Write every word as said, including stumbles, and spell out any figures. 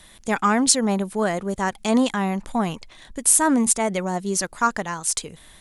Their arms are made of wood without any iron point, but some instead thereof use a crocodile's tooth.